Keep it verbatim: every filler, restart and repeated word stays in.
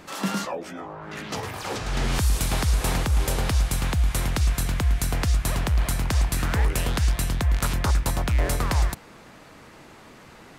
Salve.